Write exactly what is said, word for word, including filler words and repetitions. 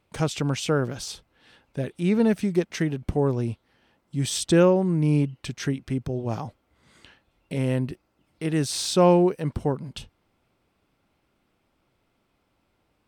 customer service, that even if you get treated poorly, you still need to treat people well. And it is so important.